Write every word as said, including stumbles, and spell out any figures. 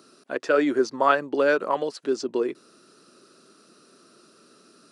I tell you, his mind bled almost visibly.